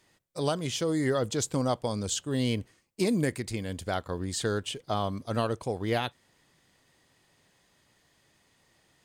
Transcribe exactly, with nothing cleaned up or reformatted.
Let me show you, I've just thrown up on the screen in Nicotine and Tobacco Research, um, an article, React